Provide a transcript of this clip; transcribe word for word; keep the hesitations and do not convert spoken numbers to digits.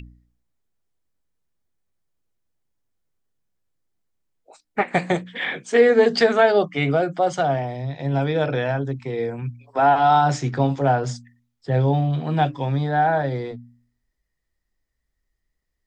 Sí, de hecho es algo que igual pasa en, en la vida real, de que vas y compras según una comida. eh,